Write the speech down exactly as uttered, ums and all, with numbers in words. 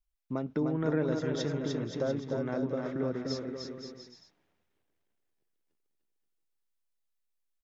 Mantuvo una relación sentimental con Alba Flores.